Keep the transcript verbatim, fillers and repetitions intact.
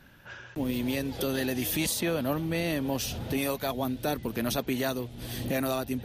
Movimiento del edificio enorme, hemos tenido que aguantar porque nos ha pillado, ya no daba tiempo